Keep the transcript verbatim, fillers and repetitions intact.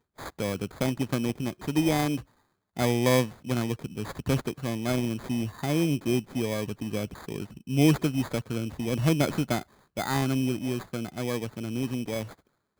started. Thank you for making it to the end. I love when I look at the statistics online and see how engaged you are with these episodes. Most of you stuck around to the end. How much is that? The hour in your ears for an hour with an amazing guest.